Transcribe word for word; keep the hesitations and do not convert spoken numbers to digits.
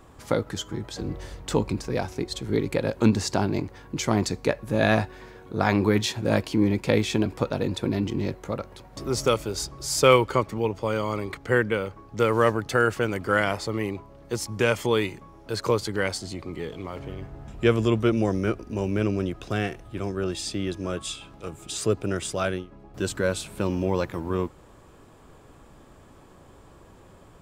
focus groups and talking to the athletes to really get an understanding and trying to get their language, their communication, and put that into an engineered product. This stuff is so comfortable to play on, and compared to the rubber turf and the grass, I mean, it's definitely as close to grass as you can get, in my opinion. You have a little bit more momentum when you plant. You don't really see as much of slipping or sliding. This grass is feeling more like a real